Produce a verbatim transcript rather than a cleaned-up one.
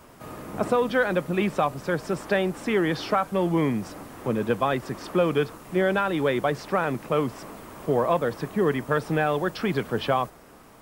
A soldier and a police officer sustained serious shrapnel wounds when a device exploded near an alleyway by Strand Close. Four other security personnel were treated for shock.